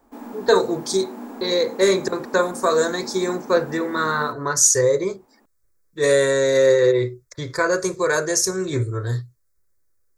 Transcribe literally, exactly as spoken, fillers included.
Então, o que é, é, então o que estavam falando é que iam fazer uma, uma série é, que cada temporada ia ser um livro, né?